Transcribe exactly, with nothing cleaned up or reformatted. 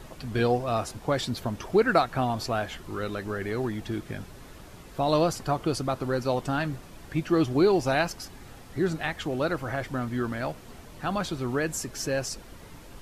to Bill uh, some questions from twitter.com slash redlegradio, where you too can follow us and talk to us about the Reds all the time. Petros Wills asks, here's an actual letter for Hash Brown Viewer Mail. How much does a Reds success